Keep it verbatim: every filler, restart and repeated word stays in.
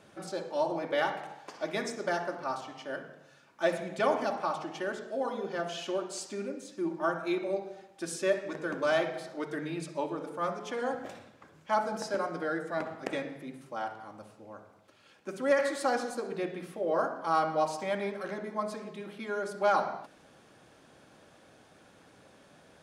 Sit all the way back against the back of the posture chair. If you don't have posture chairs, or you have short students who aren't able to sit with their legs, with their knees over the front of the chair, have them sit on the very front, again, feet flat on the floor. The three exercises that we did before um, while standing are going to be ones that you do here as well.